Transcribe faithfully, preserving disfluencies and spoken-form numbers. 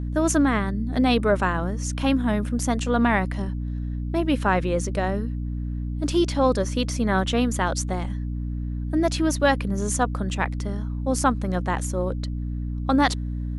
There was a man, a neighbour of ours, came home from Central America, maybe five years ago, and he told us he'd seen our James out there, and that he was working as a subcontractor, or something of that sort, on that